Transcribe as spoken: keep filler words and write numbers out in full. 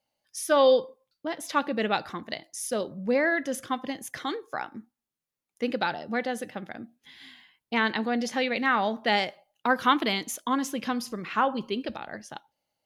So let's talk a bit about confidence. So where does confidence come from? Think about it. Where does it come from? And I'm going to tell you right now that our confidence honestly comes from how we think about ourselves.